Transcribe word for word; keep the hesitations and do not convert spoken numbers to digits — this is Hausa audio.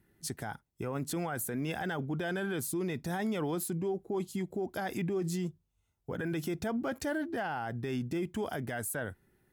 cika. Yawancin wasanni ana gudanar da su ne ta hanyar wasu dokoki ko ƙa'idoji waɗanda ke tabbatar da daidaito a gasar.